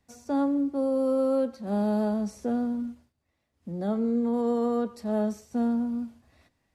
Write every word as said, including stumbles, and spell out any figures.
Sambuddhassa, Namo Tassa.